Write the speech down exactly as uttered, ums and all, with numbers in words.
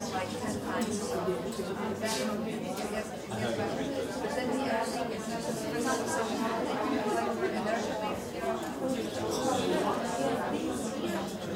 like ten times. So but then the other thing is that there's not so hard, like for inertia based, you know.